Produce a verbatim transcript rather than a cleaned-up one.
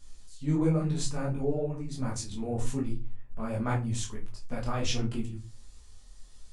You will understand all these matters more fully by a manuscript that I shall give you.